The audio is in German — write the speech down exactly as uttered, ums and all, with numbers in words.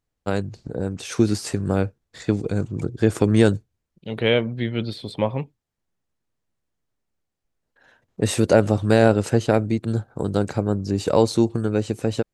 ein ähm, das Schulsystem mal re ähm, reformieren. Okay, wie würdest du es machen? Ich würde einfach mehrere Fächer anbieten und dann kann man sich aussuchen, in welche Fächer